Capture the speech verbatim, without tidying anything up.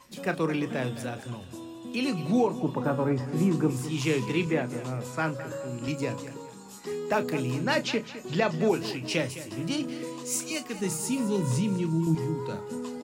которые летают за окном. Или горку, по которой с визгом съезжают ребята на санках и ледятках. Так или иначе, для большей части людей снег – это символ зимнего уюта.